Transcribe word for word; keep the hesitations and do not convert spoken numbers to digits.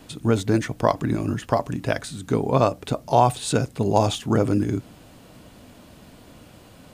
residential property owners' property taxes go up to offset the lost revenue